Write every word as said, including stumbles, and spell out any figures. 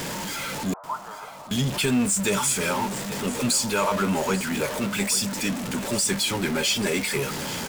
Linkensderfer ont considérablement réduit la complexité de conception des machines à écrire.